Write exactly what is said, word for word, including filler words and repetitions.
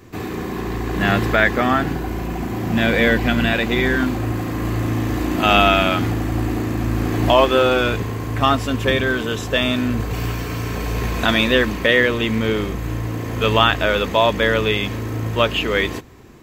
Now it's back on. No air coming out of here. Uh, all the concentrators are staying. I mean, they're barely moved. The line or the ball barely fluctuates.